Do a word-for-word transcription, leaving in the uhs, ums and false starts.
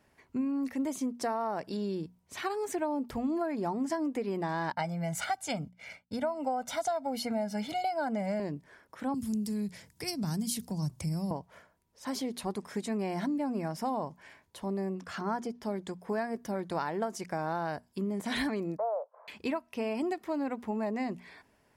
음, 근데 진짜 이 사랑스러운 동물 영상들이나 아니면 사진 이런 거 찾아보시면서 힐링하는 그런 분들 꽤 많으실 것 같아요. 사실 저도 그 중에 한 명이어서 저는 강아지 털도 고양이 털도 알러지가 있는 사람인데 이렇게 핸드폰으로 보면은